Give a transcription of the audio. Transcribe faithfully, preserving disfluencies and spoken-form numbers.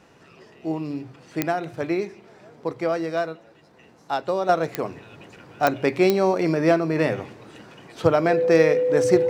un final feliz porque va a llegar a toda la región, al pequeño y mediano minero. Solamente decir